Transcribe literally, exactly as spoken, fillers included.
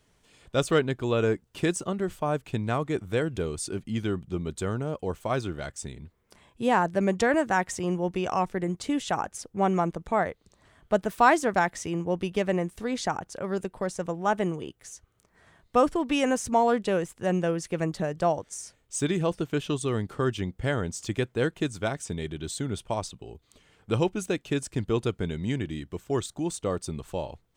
That's right, Nicoletta. Kids under five can now get their dose of either the Moderna or Pfizer vaccine. Yeah, the Moderna vaccine will be offered in two shots, one month apart. But the Pfizer vaccine will be given in three shots over the course of eleven weeks. Both will be in a smaller dose than those given to adults. City health officials are encouraging parents to get their kids vaccinated as soon as possible. The hope is that kids can build up an immunity before school starts in the fall.